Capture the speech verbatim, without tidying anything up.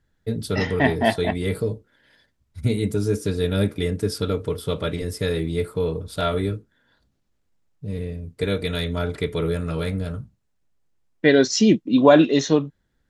solo porque soy viejo. Y entonces se llenó de clientes solo por su apariencia de viejo sabio. Eh, creo que no hay mal que por bien no venga, ¿no? Pero sí, igual eso